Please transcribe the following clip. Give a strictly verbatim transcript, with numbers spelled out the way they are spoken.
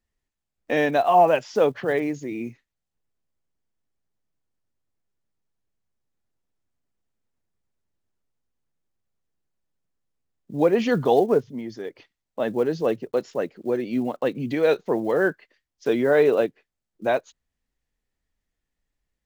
And oh, that's so crazy. What is your goal with music? Like, what is like, what's like, what do you want? Like, you do it for work. So you're already like, that's